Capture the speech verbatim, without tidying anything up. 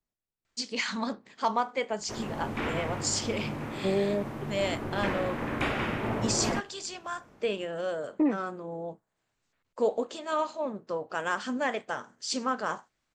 時期ハマハマってた時期があって、私。へえ。で、あの、石垣島っていう、うん。あの、こう、沖縄本島から離れた島が